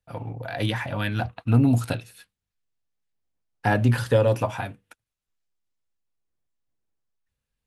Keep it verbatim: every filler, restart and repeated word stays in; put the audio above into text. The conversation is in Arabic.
او اي حيوان، لا لونه مختلف. هديك اختيارات لو حابب.